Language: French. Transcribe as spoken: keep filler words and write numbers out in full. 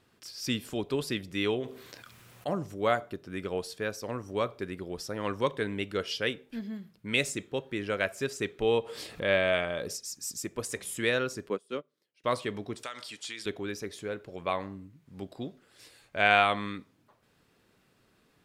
ces photos, ces vidéos, on le voit que tu as des grosses fesses, on le voit que tu as des gros seins, on le voit que tu as une méga shape, mm-hmm. mais c'est pas péjoratif, c'est pas, euh, c'est, c'est pas sexuel, c'est pas ça. Je pense qu'il y a beaucoup de femmes qui utilisent le côté sexuel pour vendre beaucoup. Euh,